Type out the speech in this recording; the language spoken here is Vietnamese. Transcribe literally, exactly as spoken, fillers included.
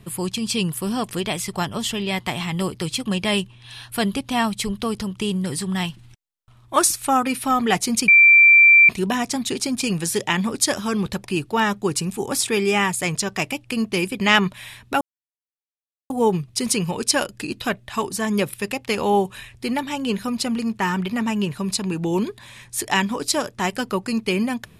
Phố chương trình phối hợp với Đại sứ quán Australia tại Hà Nội tổ chức mới đây. Phần tiếp theo chúng tôi thông tin nội dung này. Aus for Reform là chương trình thứ ba trong chuỗi chương trình và dự án hỗ trợ hơn một thập kỷ qua của chính phủ Australia dành cho cải cách kinh tế Việt Nam, bao gồm chương trình hỗ trợ kỹ thuật hậu gia nhập W T O từ năm hai nghìn không trăm lẻ tám đến năm hai nghìn không trăm mười bốn, dự án hỗ trợ tái cơ cấu kinh tế nâng